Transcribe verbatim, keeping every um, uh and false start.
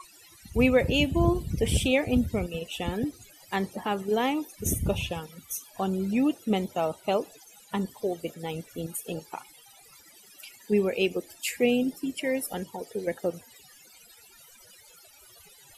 We were able to share information and to have live discussions on youth mental health and COVID nineteen's impact. We were able to train teachers on how to recognize